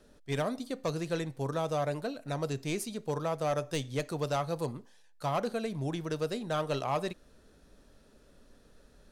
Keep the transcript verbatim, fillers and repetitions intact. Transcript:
பிராந்திய பகுதிகளின் பொருளாதாரங்கள் நமது தேசிய பொருளாதாரத்தை இயக்குவதாகவும் காடுகளை மூடிவிடுவதை நாங்கள் ஆதரி